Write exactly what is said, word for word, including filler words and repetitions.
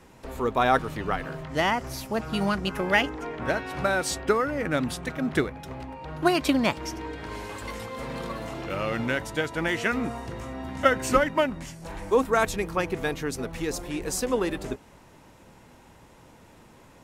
For a biography writer. That's what you want me to write? That's my story, and I'm sticking to it. Where to next? Our next destination? Excitement! Both Ratchet and Clank adventures in the P S P assimilated to the